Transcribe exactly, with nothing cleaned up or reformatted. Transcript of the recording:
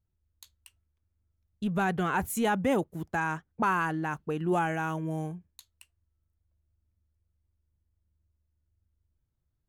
Ìbàdàn àti Abẹ́òkúta pààlà pẹ̀lú ara wọn.